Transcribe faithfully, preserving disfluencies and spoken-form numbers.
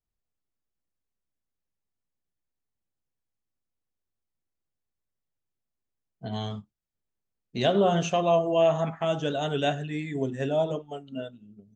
آه. يلا ان شاء الله. هو اهم حاجه الان الاهلي والهلال هم